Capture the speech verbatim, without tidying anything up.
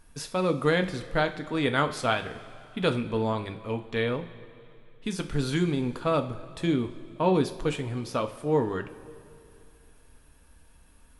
This fellow Grant is practically an outsider. He doesn't belong in Oakdale. He's a presuming cub, too, always pushing himself forward.